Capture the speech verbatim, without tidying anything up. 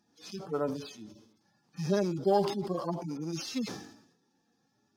shepherd of the sheep. To him, goalkeeper opens, and the sheep